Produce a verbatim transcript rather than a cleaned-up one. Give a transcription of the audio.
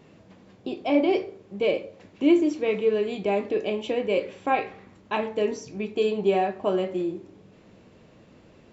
it added that this is regularly done to ensure that fried items retain their quality